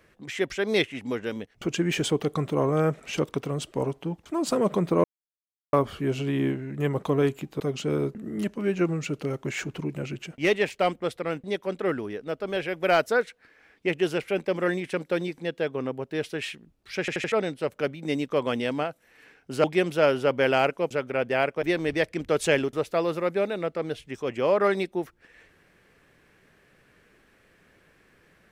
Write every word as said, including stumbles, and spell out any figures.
się przemieścić możemy. To oczywiście są te kontrole środka transportu. No sama kontrola, jeżeli nie ma kolejki, to także nie powiedziałbym, że to jakoś utrudnia życie. Jedziesz w tamtą stronę, nie kontroluje. Natomiast jak wracasz, jeździsz ze sprzętem rolniczym, to nikt nie tego, no bo ty jesteś przesiedzonym, co w kabinie nikogo nie ma. Za ługiem, za, za belarką, za grabiarką. Wiemy, w jakim to celu zostało zrobione, natomiast jeśli chodzi o rolników,